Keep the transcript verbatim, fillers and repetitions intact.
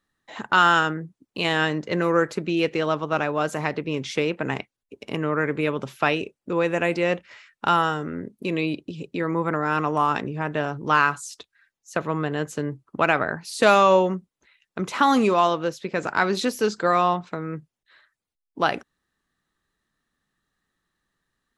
Um, and in order to be at the level that I was, I had to be in shape, and I, in order to be able to fight the way that I did, um, you know, you, you're moving around a lot and you had to last several minutes and whatever. So I'm telling you all of this because I was just this girl from like